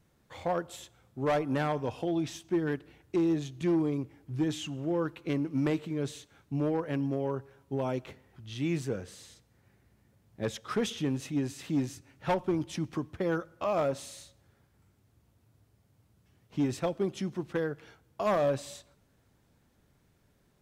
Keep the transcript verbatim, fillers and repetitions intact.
hearts right now. The Holy Spirit is doing this work in making us more and more like Jesus. As Christians, He is, he is helping to prepare us. He is helping to prepare us